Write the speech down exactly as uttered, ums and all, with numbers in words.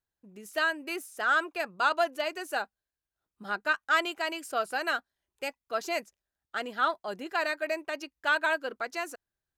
दिसान दीस सामकें बाबत जायत आसा. म्हाका आनीक आनीक सोंसना तें कशेंच आनी हांव अधिकाऱ्यांकडेन ताची कागाळ करपाचें आसां.